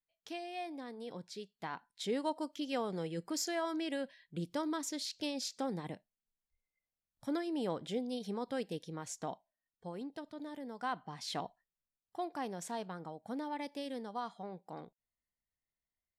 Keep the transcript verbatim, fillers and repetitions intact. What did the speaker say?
経営難に陥った中国企業の行く末を見るリトマス試験紙となる。この意味を順に紐解いていきますと、ポイントとなるのが場所。今回の裁判が行われているのは香港。